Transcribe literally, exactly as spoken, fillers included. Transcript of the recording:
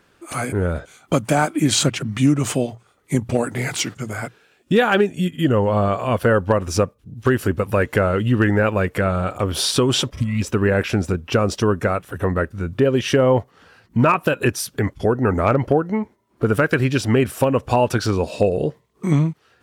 I, yeah. But that is such a beautiful, important answer to that. Yeah, I mean, you, you know, uh, off air brought this up briefly, but like uh, you reading that, like uh, I was so surprised the reactions that Jon Stewart got for coming back to the Daily Show. Not that it's important or not important, but the fact that he just made fun of politics as a whole. Mm-hmm.